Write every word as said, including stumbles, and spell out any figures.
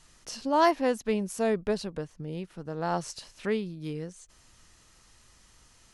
Life has been so bitter with me for the last three years.